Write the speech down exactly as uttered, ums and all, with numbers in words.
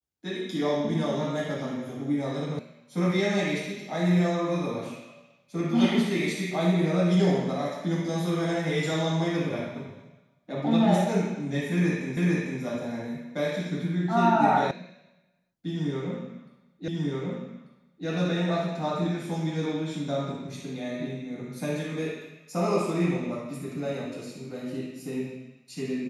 Dedik ki ya bu binalar ne kadar güzel, bu binaları mı? Sonra Viyana'ya geçtik, aynı binalar orada da var. Sonra Budapeşte'ye geçtik, aynı binalar yine orada. Artık bir noktadan sonra ben hani heyecanlanmayı da bıraktım. Ya Evet. Budapeşte'den nefret ettim, nefret ettim zaten hani. Belki kötü bir ülkedir A! gel bilmiyorum, bilmiyorum. Ya da benim artık tatilimin son günleri olduğu için ben bıkmıştım yani bilmiyorum. Sence böyle sana da sorayım onu bak biz de plan yapacağız şimdi belki senin şeylerin